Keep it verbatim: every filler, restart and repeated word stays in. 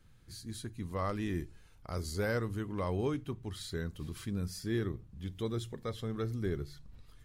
Isso equivale a zero vírgula oito por cento do financeiro de todas as exportações brasileiras.